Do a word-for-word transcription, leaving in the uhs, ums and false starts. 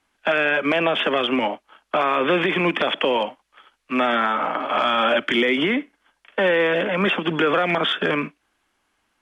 ε, με ένα σεβασμό. Α, δεν δείχνει ούτε αυτό να α, επιλέγει. Ε, εμείς από την πλευρά μας ε,